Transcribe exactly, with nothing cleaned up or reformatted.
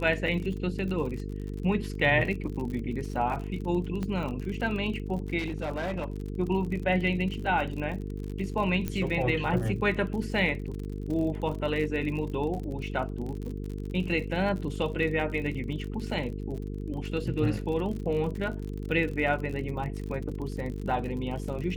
conversa entre os torcedores. Muitos querem que o clube vire S A F, outros não, justamente porque eles alegam que o clube perde a identidade, né? Principalmente se vender mais de cinquenta por cento. O Fortaleza ele mudou o estatuto, entretanto, só prevê a venda de vinte por cento. Os torcedores foram contra prever a venda de mais de cinquenta por cento da agremiação, justamente